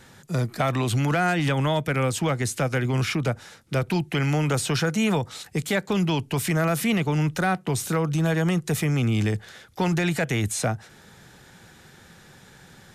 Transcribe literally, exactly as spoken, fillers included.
eh, Carlo Smuraglia, un'opera la sua che è stata riconosciuta da tutto il mondo associativo e che ha condotto fino alla fine con un tratto straordinariamente femminile, con delicatezza.